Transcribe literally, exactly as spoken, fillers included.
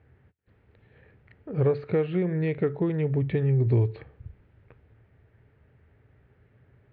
Расскажи мне какой-нибудь анекдот.